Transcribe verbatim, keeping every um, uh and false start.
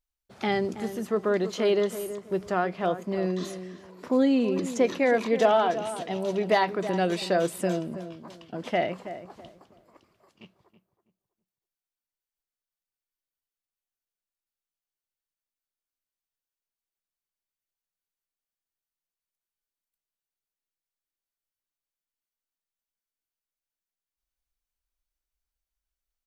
And this is Roberta Chadas with Dog Health News. Please take care of your dogs, and we'll be back with another show soon. Okay.